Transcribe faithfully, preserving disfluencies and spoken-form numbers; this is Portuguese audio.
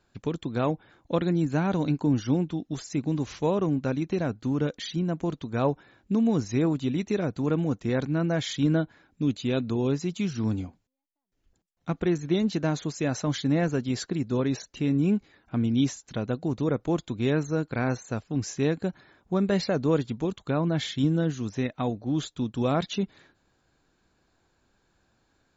e Portugal organizaram em conjunto o segundo Fórum da Literatura China-Portugal no Museu de Literatura Moderna na China, no dia doze de junho. A presidente da Associação Chinesa de Escritores, Tianyin, a ministra da Cultura Portuguesa, Graça Fonseca, o embaixador de Portugal na China, José Augusto Duarte,